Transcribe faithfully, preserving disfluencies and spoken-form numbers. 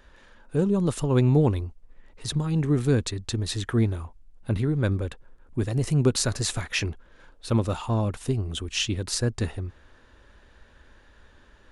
Early on the following morning, his mind reverted to Missus Greenough, and he remembered, with anything but satisfaction, some of the hard things which she had said to him.